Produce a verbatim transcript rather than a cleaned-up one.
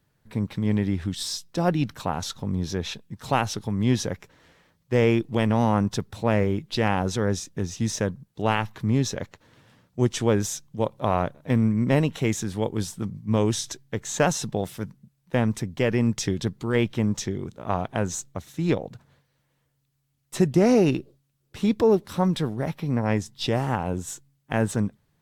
community who studied classical music, classical music, they went on to play jazz, or as as you said, black music, which was what uh, in many cases what was the most accessible for them to get into, to break into uh, as a field. Today, people have come to recognize jazz as an